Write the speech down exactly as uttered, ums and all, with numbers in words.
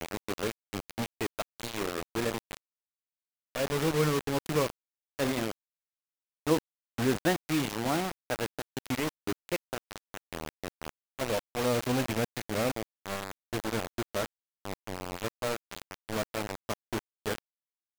Bonjour Bruno, comment tu vas? Très bien. Donc, le vingt-huit juin, ça va s'articuler de quelle façon? Alors, pour la journée du vingt-huit juin, on va dérouler un peu de match. On va pas, on va faire un parcours officiel.